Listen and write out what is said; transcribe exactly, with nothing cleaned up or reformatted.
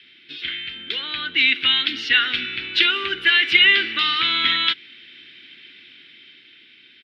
我的方向就在前方。